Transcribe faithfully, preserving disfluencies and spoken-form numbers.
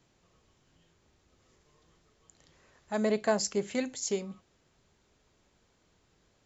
американский фильм семь